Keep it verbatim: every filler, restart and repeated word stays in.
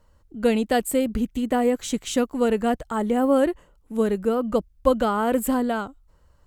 गणिताचे भीतीदायक शिक्षक वर्गात आल्यावर वर्ग गप्पगार झाला.